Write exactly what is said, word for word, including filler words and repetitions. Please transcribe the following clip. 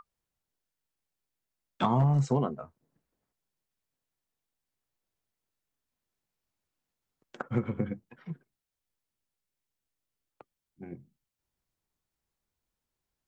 ああ、そうなんだ。うん。